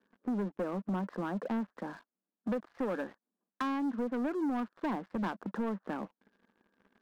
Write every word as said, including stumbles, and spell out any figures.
He was built much like Esther, but shorter, and with a little more flesh about the torso.